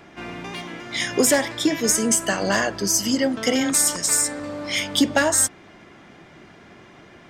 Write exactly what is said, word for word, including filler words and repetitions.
Os arquivos instalados viram crenças que passam